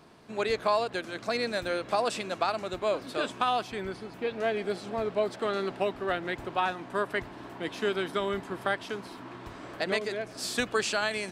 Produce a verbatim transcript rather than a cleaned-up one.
What do you call it? They're, they're cleaning and they're polishing the bottom of the boat. It's so. Just polishing. This is getting ready. This is one of the boats going on the poker run. Make the bottom perfect. Make sure there's no imperfections. And make it super shiny.